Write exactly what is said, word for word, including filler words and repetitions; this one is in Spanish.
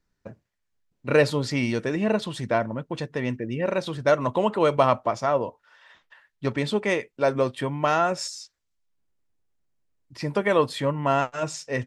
Resucitar, yo te dije resucitar, no me escuchaste bien, te dije resucitar, no es como que vuelvas al pasado. Yo pienso que la, la opción más, siento que la opción más